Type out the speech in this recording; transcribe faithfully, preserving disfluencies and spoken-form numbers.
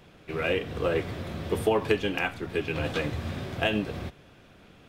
right? Like before pigeon, after pigeon, I think. And